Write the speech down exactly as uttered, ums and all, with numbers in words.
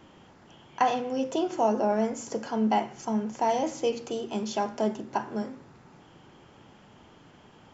I am waiting for Laurance to come back from Fire Safety and Shelter Department